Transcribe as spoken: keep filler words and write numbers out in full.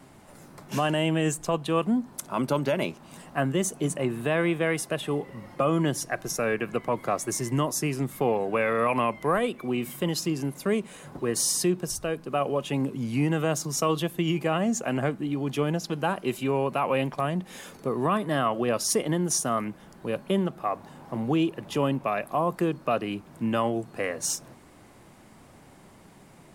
My name is Todd Jordan. I'm Tom Denny. And this is a very, very special bonus episode of the podcast. This is not season four. We're on our break. We've finished season three. We're super stoked about watching Universal Soldier for you guys and hope that you will join us with that if you're that way inclined. But right now, we are sitting in the sun, we are in the pub, and we are joined by our good buddy, Noel Pearce.